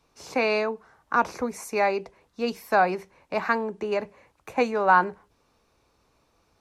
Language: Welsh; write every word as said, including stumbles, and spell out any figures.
Llew, arllwysiad, ieithoedd, ehangdir, ceulan.